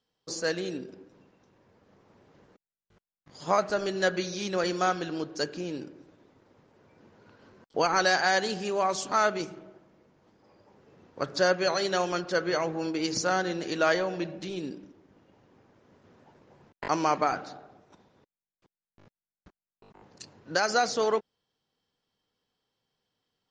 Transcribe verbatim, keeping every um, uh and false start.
المرسلين خاتم النبيين وإمام المتقين وعلى آله وأصحابه والتابعين ومن تبعهم بإحسان إلى يوم الدين أما بعد Daza soro